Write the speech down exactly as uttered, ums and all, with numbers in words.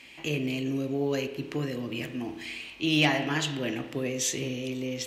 en el nuevo equipo de gobierno. Y además, bueno, pues eh, les